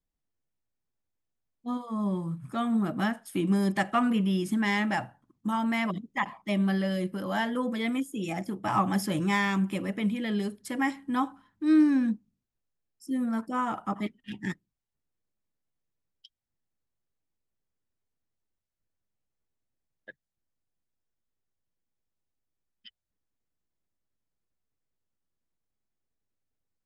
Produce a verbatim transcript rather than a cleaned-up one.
โอ้กล้องแบบว่าฝีมือแต่กล้องดีๆใช่ไหมแบบพ่อแม่บอกให้จัดเต็มมาเลยเผื่อว่ารูปมันจะไม่เสียถูกปะออกมาสวยงามเก็บไว้เป็นที่ระลึกใช่ไหมเนาะอืมซึ่งแล้วก็เอาไปอ่ะ